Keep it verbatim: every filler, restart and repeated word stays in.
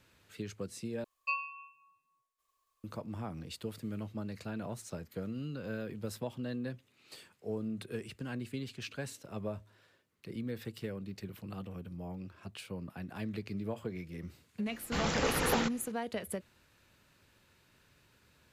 viel spazieren. In Kopenhagen. Ich durfte mir noch mal eine kleine Auszeit gönnen äh, übers Wochenende und äh, ich bin eigentlich wenig gestresst, aber der E-Mail-Verkehr und die Telefonate heute Morgen hat schon einen Einblick in die Woche gegeben. Nächste Woche ist es noch nicht so weiter. Ist der